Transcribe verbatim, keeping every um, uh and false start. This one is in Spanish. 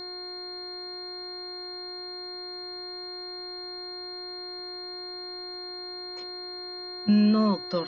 No, doctor,